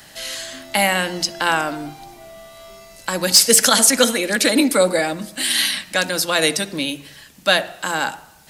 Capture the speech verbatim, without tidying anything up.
And um, I went to this classical theater training program. God knows why they took me. But uh,